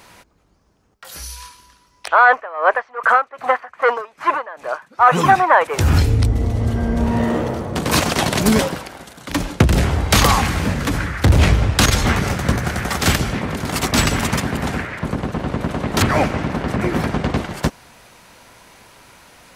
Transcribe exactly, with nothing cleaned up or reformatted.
あんたは私の完璧な作戦の一部なんだ。諦めないでよ。